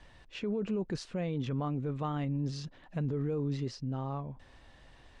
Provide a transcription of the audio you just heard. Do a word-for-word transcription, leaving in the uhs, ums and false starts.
She would look strange among the vines and the roses now.